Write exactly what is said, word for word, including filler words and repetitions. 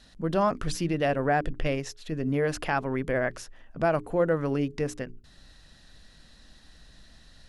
Bourdon proceeded at a rapid pace to the nearest cavalry barracks, about a quarter of a league distant.